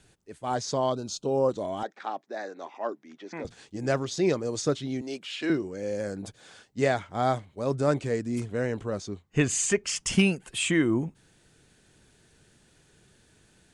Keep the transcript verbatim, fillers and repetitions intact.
if I saw it in stores, oh, I'd cop that in a heartbeat just because hmm. you never see them. It was such a unique shoe. And, yeah, uh, well done, K D. Very impressive. His sixteenth shoe